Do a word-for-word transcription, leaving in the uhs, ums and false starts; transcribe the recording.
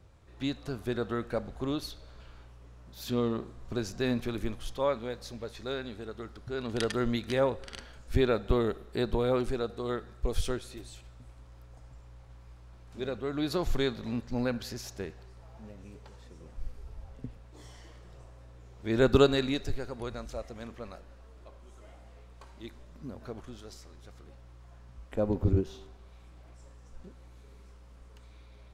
Pita, vereador Cabo Cruz, senhor presidente Olivino Custódio, Edson Batilani, vereador Tucano, vereador Miguel, vereador Edoel e vereador professor Cícero. Vereador Luiz Alfredo, não, não lembro se citei. Vereadora Nelita, que acabou de entrar também no plenário. E, não, Cabo Cruz já, já falei. Cabo Cruz.